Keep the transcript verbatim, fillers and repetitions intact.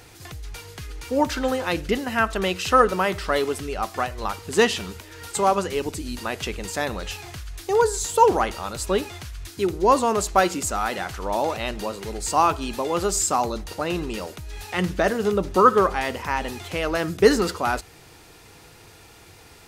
Fortunately, I didn't have to make sure that my tray was in the upright and locked position, so I was able to eat my chicken sandwich. It was so right, honestly. It was on the spicy side, after all, and was a little soggy, but was a solid plain meal. And better than the burger I had had in K L M business class.